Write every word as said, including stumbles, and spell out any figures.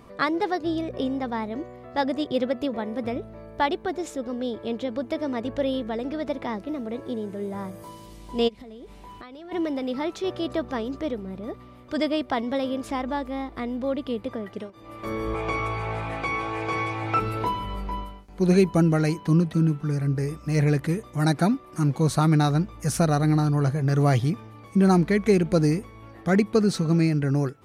அந்த வகையில் இந்த வாரம் பகுதி இருபத்தி ஒன்பதில் படிப்பது சுகமே என்ற புத்தக மதிப்புரையை வழங்குவதற்காக நம்முடன் இணைந்துள்ளார். நேர்களே, அனைவரும் இந்த நிகழ்ச்சியை கேட்டு பயன்பெறுமாறு புதுகை பண்பலையின் சார்பாக அன்போடு கேட்டுக்கொள்கிறோம். புதுகை பண்பலை தொண்ணூற்றி ஒன்று புள்ளி இரண்டு நேயர்களுக்கு வணக்கம். நான் கோ சாமிநாதன், எஸ் ஆர் அரங்கநாதன் நூலக நிர்வாகி. இன்று நாம் கேட்க இருப்பது படிப்பது சுகமே என்ற நூல்.